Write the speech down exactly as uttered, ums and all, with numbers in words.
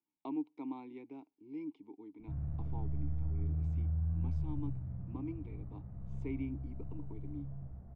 ꯑꯃꯨꯛ ꯇꯥꯃꯥꯂꯤꯌꯥꯗ ꯂꯦꯡꯈꯤꯕ ꯑꯣꯏꯕꯅ ꯑꯐꯥꯎꯕ ꯅꯤꯡꯊꯧꯔꯦꯜ ꯑꯁꯤ ꯃꯁꯥꯃꯛ ꯃꯃꯤꯡ ꯂꯩꯔꯕ ꯁꯩꯔꯦꯡ ꯏꯕ ꯑꯃ ꯑꯣꯏꯔꯝꯃꯤ꯫